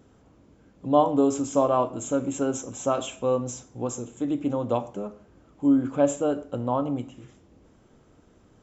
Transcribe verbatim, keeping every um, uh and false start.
Among those who sought out the services of such firms was a Filipino doctor who requested anonymity.